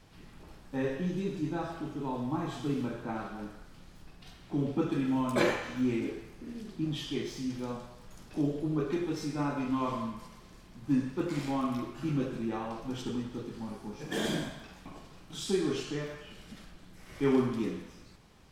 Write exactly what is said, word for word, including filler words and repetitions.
A identidade cultural mais bem marcada, com um património que é inesquecível, com uma capacidade enorme de património imaterial, mas também de património conjuntural. O terceiro aspecto é o ambiente.